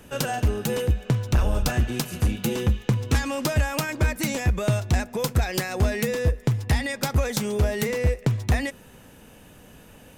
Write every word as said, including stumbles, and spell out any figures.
àwọn bandits ti dé. Mẹ́mú gbọ́dọ̀ wọ́n gbá tí yẹn bọ̀ ẹ̀kọ́ kànáà wọlé ẹni kọ́kọ́ ṣù wọlé.